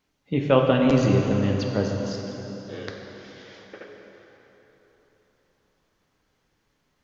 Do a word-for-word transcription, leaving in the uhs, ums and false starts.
He felt uneasy at the man's presence.